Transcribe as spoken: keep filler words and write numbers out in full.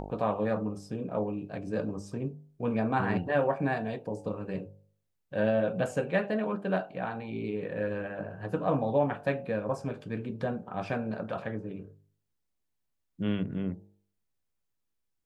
قطع غيار من الصين او الاجزاء من الصين ونجمعها امم. هنا واحنا نعيد تصديرها تاني. آه، بس رجعت تاني قلت لا يعني آه، هتبقى الموضوع محتاج راس مال كبير جدا عشان ابدا حاجه زي دي. امم.